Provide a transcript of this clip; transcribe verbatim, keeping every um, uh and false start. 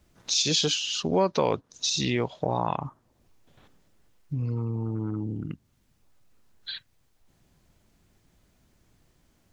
其实说到计划，嗯，